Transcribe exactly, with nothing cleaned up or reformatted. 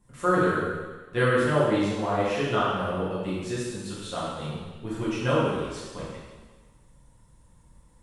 Further, there is no reason why I should not know of the existence of something with which nobody is acquainted.